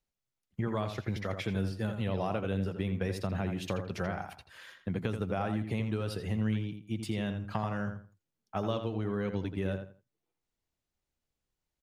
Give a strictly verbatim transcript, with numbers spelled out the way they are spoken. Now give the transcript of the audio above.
your roster construction is, you know, a lot of it ends up being based on how you start the draft. And because the value came to us at Henry, Etienne, Connor, I love what we were able to get.